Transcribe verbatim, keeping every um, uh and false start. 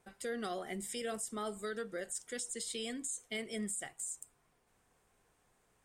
Nocturnal and feed on small vertebrates, crustaceans, and insects.